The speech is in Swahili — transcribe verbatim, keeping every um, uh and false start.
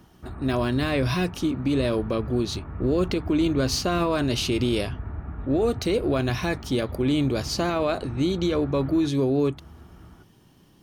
na wanayo haki bila ya ubaguzi. Wote kulindwa sawa na sheria. Wote wana haki ya kulindwa sawa dhidi ya ubaguzi wowote.